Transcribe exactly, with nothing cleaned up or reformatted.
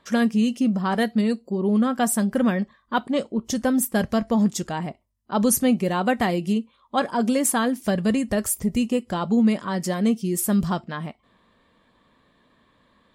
घोषणा की कि भारत में कोरोना का संक्रमण अपने उच्चतम स्तर पर पहुंच चुका है। अब उसमें गिरावट आएगी और अगले साल फरवरी तक स्थिति के काबू में आ जाने की संभावना है।